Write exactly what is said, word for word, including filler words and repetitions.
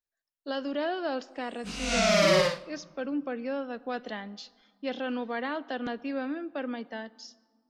La durada dels càrrecs directius és per un període de quatre anys i es renovarà alternativament per meitats.